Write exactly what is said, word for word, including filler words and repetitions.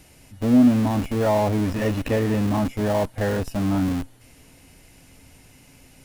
born in Montreal. He was educated in Montreal, Paris, and London.